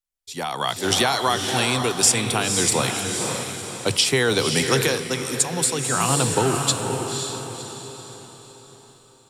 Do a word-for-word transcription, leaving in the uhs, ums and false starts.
yacht rock. There's yacht rock playing, but at the same time, there's like a chair that would make like a like it's almost like you're on a boat.